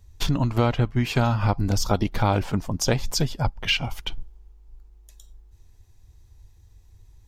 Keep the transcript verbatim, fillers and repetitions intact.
und Wörterbücher haben das Radikal fünfundsechzig abgeschafft.